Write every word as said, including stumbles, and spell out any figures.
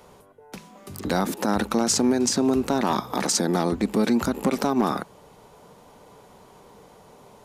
Daftar klasemen sementara Arsenal di peringkat pertama.